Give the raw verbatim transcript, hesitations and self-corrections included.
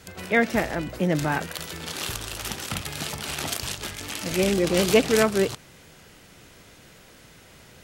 airtight in a bag. Again, we're going to get rid of it.